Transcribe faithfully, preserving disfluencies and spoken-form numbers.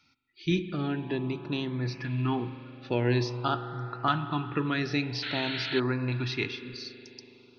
He earned the nickname Mister No for his un- uncompromising stance during negotiations.